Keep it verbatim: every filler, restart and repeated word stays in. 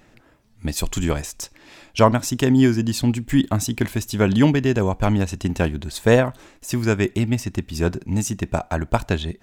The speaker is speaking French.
mais surtout du reste. Je remercie Camille aux éditions Dupuis ainsi que le festival Lyon B D d'avoir permis à cette interview de se faire. Si vous avez aimé cet épisode, n'hésitez pas à le partager,